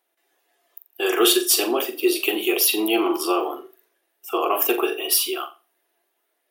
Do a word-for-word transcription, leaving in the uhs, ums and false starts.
Rrus d tamurt i d-yezgan gar sin n yimenẓawen: Tuɣraft akked Asya.